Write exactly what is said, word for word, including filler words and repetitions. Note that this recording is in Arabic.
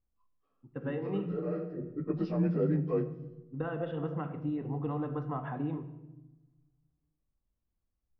انت طب انت فاهمني؟ ايه رايك في انت بتسمع مين في القديم طيب؟ ده يا باشا انا بسمع كتير، ممكن اقول لك بسمع عبد الحليم،